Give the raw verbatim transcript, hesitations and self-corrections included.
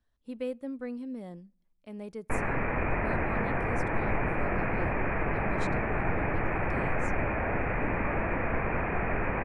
He bade them bring him in, and they did so, whereupon he kissed ground before Gharib, and wished him honor and length of days.